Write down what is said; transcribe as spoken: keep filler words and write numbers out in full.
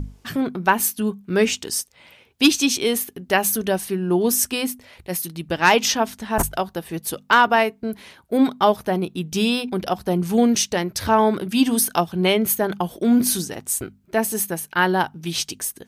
was du möchtest. Wichtig ist, dass du dafür losgehst, dass du die Bereitschaft hast, auch dafür zu arbeiten, um auch deine Idee und auch dein Wunsch, dein Traum, wie du es auch nennst, dann auch umzusetzen. Das ist das Allerwichtigste.